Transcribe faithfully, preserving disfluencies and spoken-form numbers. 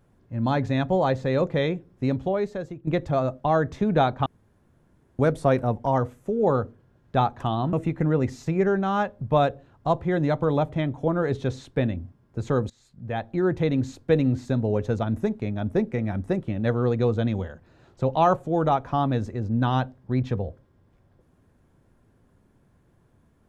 In my example, I say, okay, the employee says he can get to R two dot com, website of R four dot com. I don't know if you can really see it or not, but up here in the upper left-hand corner is just spinning. The sort of that irritating spinning symbol which says, I'm thinking, I'm thinking, I'm thinking. It never really goes anywhere. So R four dot com is, is not reachable.